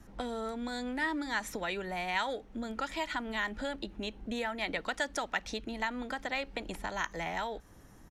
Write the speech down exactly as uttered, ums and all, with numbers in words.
เออมึงหน้ามึงอ่ะสวยอยู่แล้วมึงก็แค่ทำงานเพิ่มอีกนิดเดียวเนี่ยเดี๋ยวก็จะจบอาทิตย์นี้แล้วมึงก็จะได้เป็นอิสระแล้ว